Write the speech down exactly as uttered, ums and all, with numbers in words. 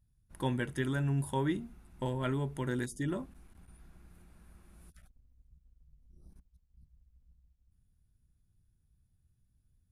convertirla en un hobby o algo por el estilo.